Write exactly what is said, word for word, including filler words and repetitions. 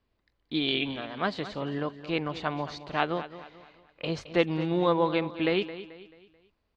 Y nada más, eso es lo que nos ha mostrado este nuevo gameplay